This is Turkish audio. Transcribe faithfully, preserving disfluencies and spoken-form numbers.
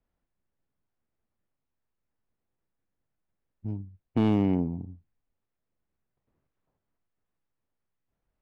Hmm. Hmm.